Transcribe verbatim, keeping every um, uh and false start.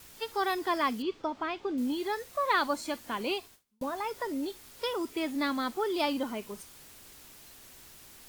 करणका लागि तपाईको निरन्तर आवश्यकताले मलाई त निकै उत्तेजनामा पो ल्याइरहेको छ।